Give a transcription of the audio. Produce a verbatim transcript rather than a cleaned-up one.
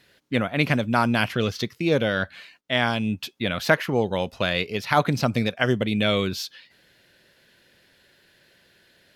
you know, any kind of non-naturalistic theater and, you know, sexual role play is how can something that everybody knows